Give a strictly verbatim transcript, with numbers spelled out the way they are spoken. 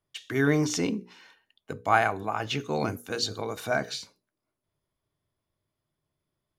experiencing the biological and physical effects